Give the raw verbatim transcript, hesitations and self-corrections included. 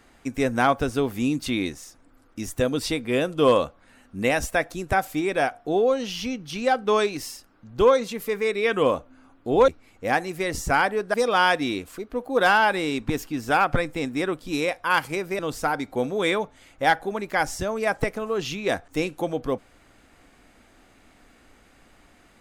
Internautas ouvintes, estamos chegando nesta quinta-feira, hoje dia dois, dois de fevereiro. Hoje é aniversário da Revelare. Fui procurar e pesquisar para entender o que é a Revelare. Não sabe como eu, é a comunicação e a tecnologia. Tem como propósito